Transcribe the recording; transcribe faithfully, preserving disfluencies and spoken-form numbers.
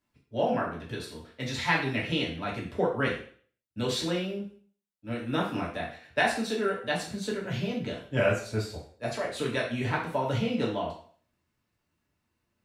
Walmart with the pistol and just have it in their hand, like in port ready. No sling, no, nothing like that. That's considered that's considered a handgun. Yeah, that's a pistol. That's right. So you got you have to follow the handgun laws.